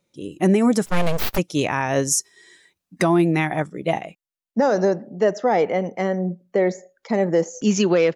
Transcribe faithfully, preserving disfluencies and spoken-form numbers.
And they were defining sticky as going there every day. No, the, that's right. And and there's kind of this easy way of